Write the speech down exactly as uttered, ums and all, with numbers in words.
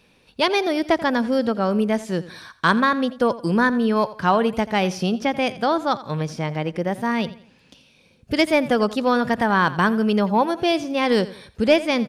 八女の豊かな風土が生み出す甘みと旨みを香り高い新茶でどうぞお召し上がりください。プレゼントご希望の方は番組のホームページにあるプレゼン